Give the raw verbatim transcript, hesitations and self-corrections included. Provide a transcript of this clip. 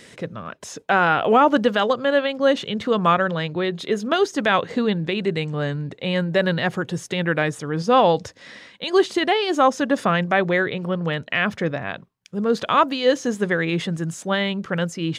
Could not. Uh, while the development of English into a modern language is most about who invaded England and then an effort to standardize the result, English today is also defined by where England went after that. The most obvious is the variations in slang, pronunciation,